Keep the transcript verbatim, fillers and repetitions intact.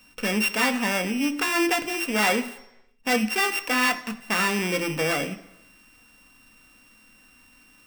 Prince got home and found that his wife had just got a fine little boy.